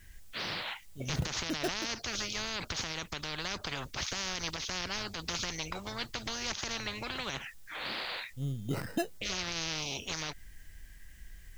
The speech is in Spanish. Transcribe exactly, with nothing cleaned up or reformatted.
Y estacionan autos y yo empecé a mirar para todos lados, pero pasaban y pasaban autos, entonces en ningún momento podía estar en ningún lugar. y, y me